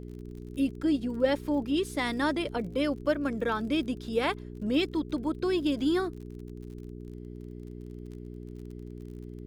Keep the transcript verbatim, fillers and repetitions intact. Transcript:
इक यूऐफ्फओ गी सैना दे अड्डे उप्पर मंडरांदे दिक्खियै में तुत्त बुत्त होई गेदी आं।